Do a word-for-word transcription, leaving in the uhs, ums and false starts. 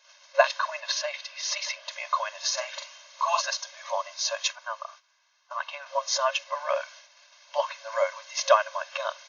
That coin of safety, ceasing to be a coin of safety, caused us to move on in search of another, and I came upon Sergeant Moreau, blocking the road with his dynamite gun.